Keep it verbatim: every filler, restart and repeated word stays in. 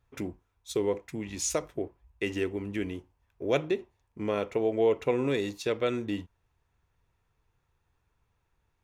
tu so waktuji sappo e jeegom joni wadde ma toɓo ngo tolno e capanɗe